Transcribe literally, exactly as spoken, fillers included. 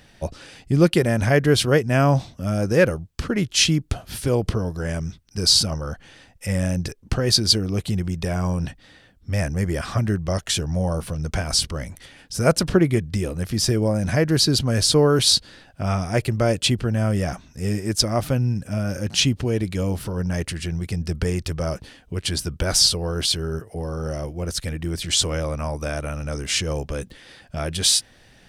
You look at anhydrous right now, uh, they had a pretty cheap fill program this summer, and prices are looking to be down, man, maybe a hundred bucks or more from the past spring. So that's a pretty good deal. And if you say, well, anhydrous is my source, uh, I can buy it cheaper now. Yeah, it, it's often uh, a cheap way to go for nitrogen. We can debate about which is the best source or, or uh, what it's going to do with your soil and all that on another show. But uh, just